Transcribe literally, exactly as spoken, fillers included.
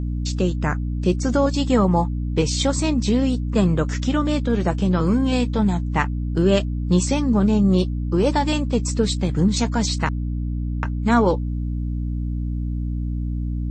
していた鉄道事業も別所 せんじゅういってんろくキロメートル だけの運営となった上、にせんごねんに上田電鉄として分社化した。なお、